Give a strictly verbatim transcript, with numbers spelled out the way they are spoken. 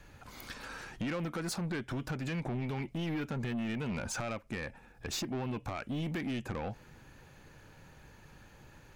일 라운드까지 선두에 두 타 뒤진 공동 이 위였던 데니엘은 사납게 십오 원 높아 이백일 타로